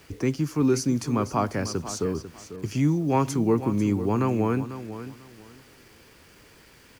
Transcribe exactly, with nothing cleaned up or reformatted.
Thank you for listening to my podcast episode. If you want to work with me one-on-one,